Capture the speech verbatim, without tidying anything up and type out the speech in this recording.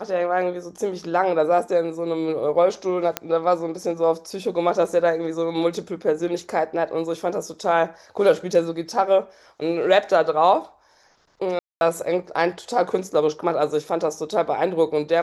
der war irgendwie so ziemlich lang. Da saß der in so einem Rollstuhl und hat, da war so ein bisschen so auf Psycho gemacht, dass der da irgendwie so multiple Persönlichkeiten hat und so. Ich fand das total cool. Da spielt er so Gitarre und rappt da drauf. Das ist ein, ein total künstlerisch gemacht. Also ich fand das total beeindruckend. Und der